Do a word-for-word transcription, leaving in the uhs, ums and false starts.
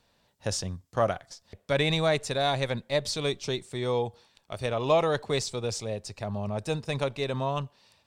hissing products. But anyway, today I have an absolute treat for you all. I've had a lot of requests for this lad to come on. I didn't think I'd get him on,